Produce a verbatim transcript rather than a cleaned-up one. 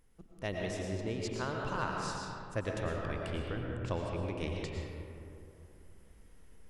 Then Missus's niece can't pass, said the turnpike keeper, closing the gate.